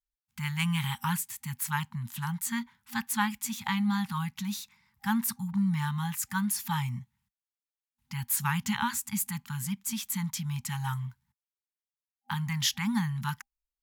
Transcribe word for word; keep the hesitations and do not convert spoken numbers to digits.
Der längere Ast der zweiten Pflanze verzweigt sich einmal deutlich, ganz oben mehrmals ganz fein. Der zweite Ast ist etwa siebzig Zentimeter lang. An den Stängeln wachsen